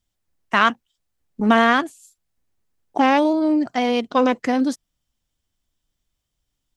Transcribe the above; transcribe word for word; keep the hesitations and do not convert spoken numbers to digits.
tá? Mas com, é, colocando